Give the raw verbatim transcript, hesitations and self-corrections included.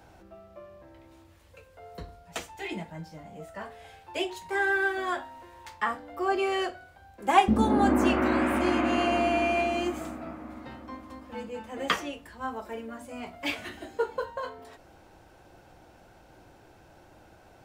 しっとりな感じじゃないですか。できたー、アッコ流大根餅完成です。これで正しい皮わかりません